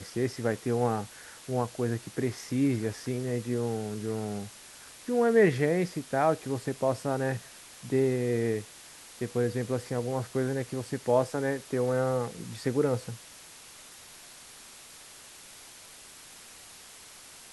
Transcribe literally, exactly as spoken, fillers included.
ser, se vai ter uma, uma coisa que precise, assim, né, de um, de um, de uma emergência e tal, que você possa, né, de, ter, por exemplo, assim, algumas coisas, né, que você possa, né, ter uma de segurança.